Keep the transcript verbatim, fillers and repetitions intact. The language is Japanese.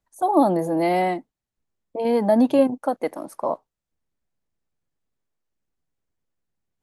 そうなんですね。えー、何犬飼ってたんですか？